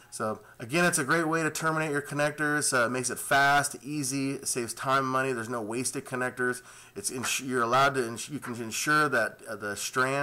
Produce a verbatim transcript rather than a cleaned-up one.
So again, it's a great way to terminate your connectors. Uh, it makes it fast, easy, it saves time and money. There's no wasted connectors. It's ins you're allowed to ins you can ensure that uh, the strand